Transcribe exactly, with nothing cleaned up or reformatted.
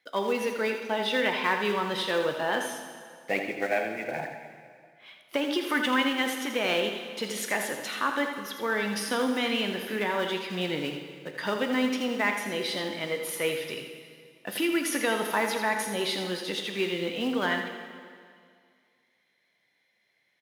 Always a great pleasure to have you on the show with us. Thank you for having me back. Thank you for joining us today to discuss a topic that's worrying so many in the food allergy community, the COVID nineteen vaccination and its safety. A few weeks ago, the Pfizer vaccination was distributed in England.